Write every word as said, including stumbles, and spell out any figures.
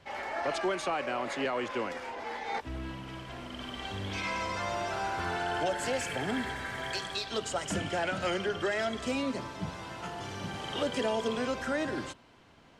Let's go inside now and see how he's doing. What's this, Vaughn? It, it looks like some kind of underground kingdom. Look at all the little critters.